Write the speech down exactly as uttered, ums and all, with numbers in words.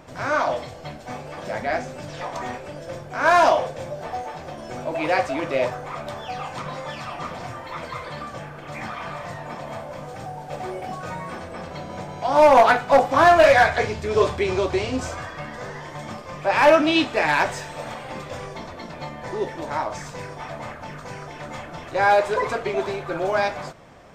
Ow! Jackass. Ow! Okay, that's it. You're dead. Oh, I, oh, finally I, I can do those bingo things. But I don't need that. Ooh, full house. Yeah, it's a, it's a bingo thing. The more I